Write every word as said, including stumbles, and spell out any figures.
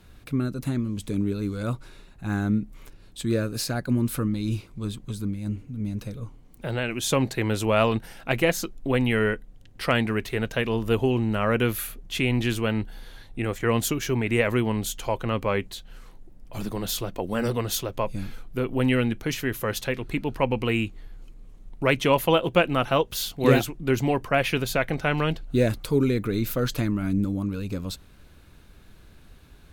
came in at the time and was doing really well. Um, so yeah, the second one for me was, was the main the main title. And then it was some team as well. And I guess when you're trying to retain a title, the whole narrative changes when, you know, if you're on social media, everyone's talking about, are they going to slip up? When are they going to slip up? Yeah. The, when you're in the push for your first title, people probably write you off a little bit, and that helps. Whereas yeah. there's more pressure the second time round. Yeah, totally agree. First time round, no one really gave us